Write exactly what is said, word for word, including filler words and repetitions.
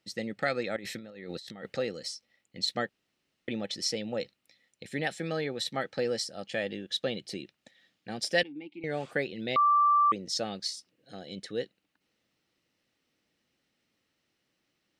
then you're probably already familiar with Smart Playlists, and Smart pretty much the same way. If you're not familiar with Smart Playlists, I'll try to explain it to you. Now, instead of making your own crate and manually putting the songs uh, into it,